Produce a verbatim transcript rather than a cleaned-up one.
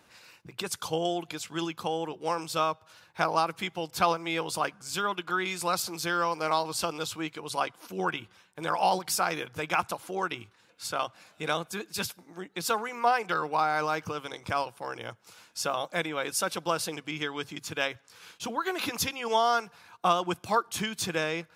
It gets cold, gets really cold, it warms up. Had a lot of people telling me it was like zero degrees, less than zero, and then all of a sudden this week it was like forty, and they're all excited. They got to forty. So, you know, just it's a reminder why I like living in California. So anyway, it's such a blessing to be here with you today. So we're going to continue on uh, with part two today